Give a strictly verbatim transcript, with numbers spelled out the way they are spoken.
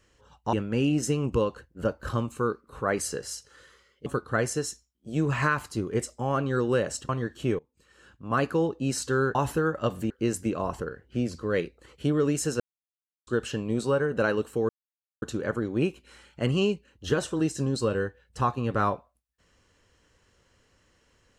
The amazing book, The Comfort Crisis. Comfort Crisis, you have to. It's on your list, on your queue. Michael Easter, author of the, is the author. He's great. He releases a subscription newsletter that I look forward to every week, and he just released a newsletter talking about